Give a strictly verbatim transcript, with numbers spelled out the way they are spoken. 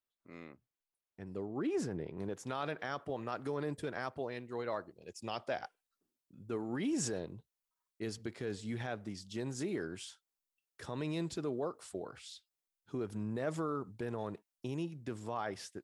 Mm. And the reasoning, and it's not an Apple, I'm not going into an Apple Android argument. It's not that. The reason is because you have these Gen Zers coming into the workforce who have never been on any device that